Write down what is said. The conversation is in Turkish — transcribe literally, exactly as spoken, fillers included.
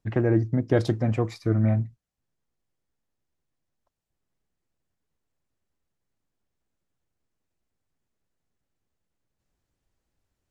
Ülkelere gitmek gerçekten çok istiyorum yani.